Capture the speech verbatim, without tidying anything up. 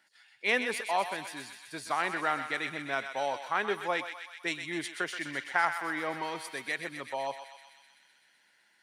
And this offense is designed around getting him that ball, kind of like they use Christian McCaffrey almost. They get him the ball.